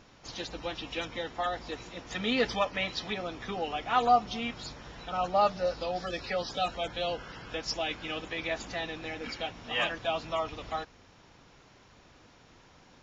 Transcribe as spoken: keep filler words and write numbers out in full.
It's just a bunch of junkyard parts. It's, it, to me, it's what makes wheeling cool. Like, I love Jeeps, and I love the, the over-the-kill stuff I built that's like, you know, the big S ten in there that's got one hundred thousand dollars worth of parts.